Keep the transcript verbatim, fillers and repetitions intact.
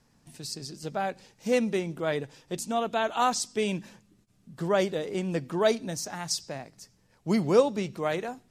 It's about him being greater. It's not about us being greater in the greatness aspect. We will be greater.